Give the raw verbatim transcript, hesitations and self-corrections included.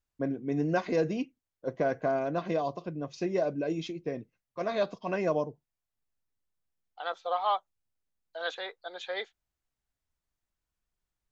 من من الناحيه دي، ك كناحيه اعتقد نفسيه قبل اي شيء تاني، كناحيه تقنيه برضه. انا بصراحه، انا شايف انا شايف